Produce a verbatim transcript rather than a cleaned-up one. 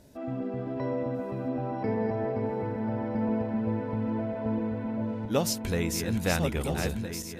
Lost Place in Wernigerode.